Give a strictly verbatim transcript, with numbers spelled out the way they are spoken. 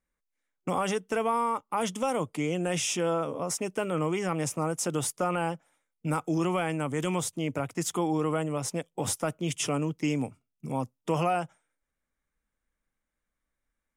No a že trvá až dva roky, než vlastně ten nový zaměstnanec se dostane na úroveň, na vědomostní, praktickou úroveň vlastně ostatních členů týmu. No a tohle